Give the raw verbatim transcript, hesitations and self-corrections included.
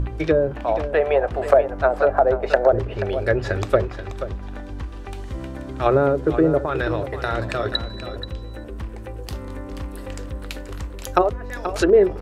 一个哦对面的部分，那这是它的一个相关的品名跟成分成分。好，那这边的话呢，哦，给大家看一下。好，那像纸面